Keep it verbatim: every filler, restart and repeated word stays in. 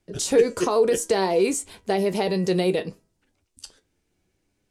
two coldest days they have had in Dunedin.